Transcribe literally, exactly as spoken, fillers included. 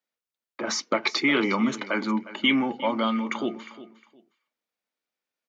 Das Bakterium ist also chemoorganotroph.